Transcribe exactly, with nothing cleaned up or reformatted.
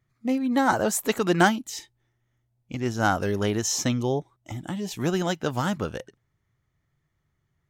Maybe not. That was Thick of the Night. It is uh, their latest single, and I just really like the vibe of it.